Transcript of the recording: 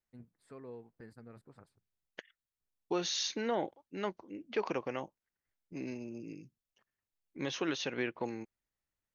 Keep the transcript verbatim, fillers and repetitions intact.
en- solo pensando las cosas. Pues no, no, yo creo que no. Mm, me suele servir con